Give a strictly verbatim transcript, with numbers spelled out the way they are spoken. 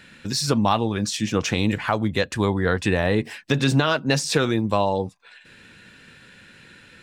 This is a model of institutional change of how we get to where we are today that does not necessarily involve